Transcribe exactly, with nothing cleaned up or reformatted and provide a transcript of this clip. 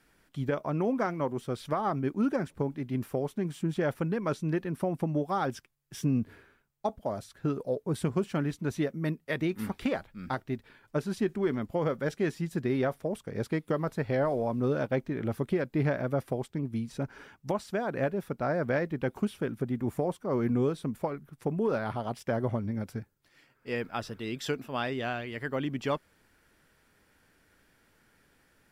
give dig. Og nogle gange, når du så svarer med udgangspunkt i din forskning, synes jeg, jeg fornemmer sådan lidt en form for moralsk sådan oprørskhed og, så hos journalisten, der siger, men er det ikke mm. forkert-agtigt? Mm. Og så siger du, jamen prøv at høre, hvad skal jeg sige til det? Jeg er forsker. Jeg skal ikke gøre mig til herre over, om noget er rigtigt eller forkert. Det her er, hvad forskning viser. Hvor svært er det for dig at være i det der krydsfelt? Fordi du forsker jo i noget, som folk formoder, jeg har ret stærke holdninger til. Øh, altså, det er ikke synd for mig. Jeg, jeg kan godt lide mit job.